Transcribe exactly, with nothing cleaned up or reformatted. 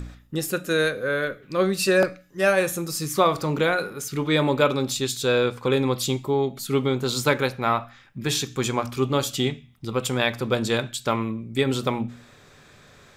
Niestety, no widzicie, ja jestem dosyć słaby w tą grę, spróbuję ogarnąć jeszcze w kolejnym odcinku, spróbuję też zagrać na wyższych poziomach trudności, zobaczymy jak to będzie, czy tam, wiem, że tam